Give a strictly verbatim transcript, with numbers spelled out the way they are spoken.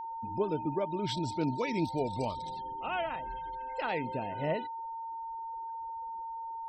Well, if the revolution's been waiting for one. All right, time to head